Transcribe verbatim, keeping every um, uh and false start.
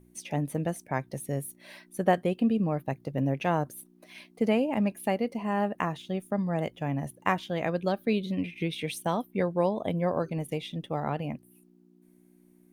trends, and best practices so that they can be more effective in their jobs. Today, I'm excited to have Ashley from Reddit join us. Ashley, I would love for you to introduce yourself, your role, and your organization to our audience.